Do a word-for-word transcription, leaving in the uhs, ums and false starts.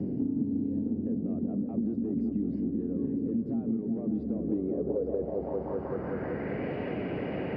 Yeah, it's not. I'm, I'm just the excuse, you know. In time, it'll probably stop being. Of course,